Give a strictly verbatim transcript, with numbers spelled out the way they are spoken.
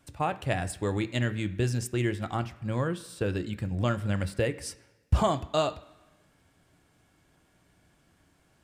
podcast where we interview business leaders and entrepreneurs so that you can learn from their mistakes. Pump up